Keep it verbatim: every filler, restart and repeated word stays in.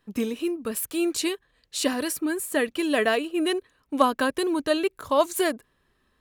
دِلہِ ہٕنٛدۍ بسکین چھِ شہرس منٛز سڑکہِ لڑایہِ ہٕنٛدٮ۪ن واقعاتن متعلق خوفزدٕ۔